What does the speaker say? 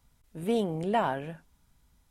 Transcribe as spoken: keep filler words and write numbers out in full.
Vinglar.